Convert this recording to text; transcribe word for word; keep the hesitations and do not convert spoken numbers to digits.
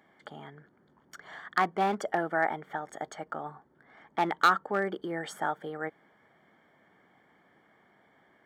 can. I bent over and felt a tickle, an awkward ear selfie.